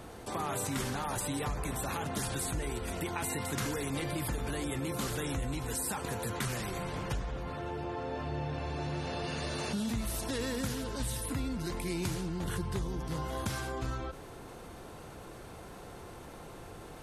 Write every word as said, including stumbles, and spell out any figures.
Farsi and Arsi, Arkins, the hardest to slay. The acid for grain, it leave the blade, and leave the vein, and leave the sucker to play. Liefde is vriendelijk en geduldig.